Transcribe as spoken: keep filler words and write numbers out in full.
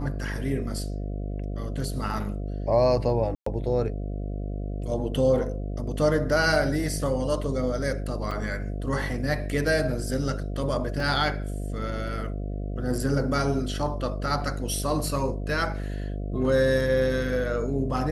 التحرير مثلا، لو تسمع عنه. اه طبعا ابو طارق. ابو طارق ابو طارق ده ليه صولات وجولات طبعا، يعني تروح هناك كده ينزل لك الطبق بتاعك في، ونزل لك بقى الشطة بتاعتك والصلصة وبتاع و... وبعدين